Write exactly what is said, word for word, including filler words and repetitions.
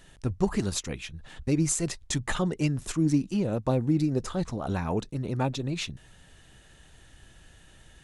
The book illustration may be said to come in through the ear by reading the title aloud in imagination.